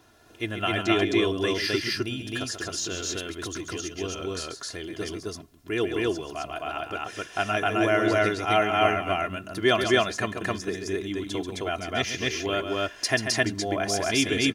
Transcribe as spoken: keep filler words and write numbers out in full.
in an, in ideal, an ideal world, they should need customer service because it just, just works. works. Clearly, it doesn't. Real, real world like that. But, but and, I, and, and whereas, whereas in our, our environment, and to be honest, to be honest, companies that, that you were talking about initially were, were tend, tend to be more S M E